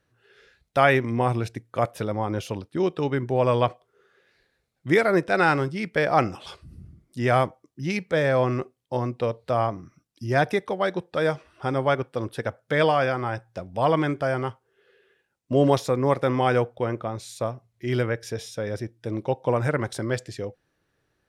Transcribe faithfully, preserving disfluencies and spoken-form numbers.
tai mahdollisesti katselemaan, jos olet YouTuben puolella. Vierani tänään on J P Annala, ja J P on, on tota, jääkiekkovaikuttaja. Hän on vaikuttanut sekä pelaajana että valmentajana, muun muassa nuorten maajoukkueen kanssa Ilveksessä ja sitten Kokkolan Hermeksen mestisjoukkueen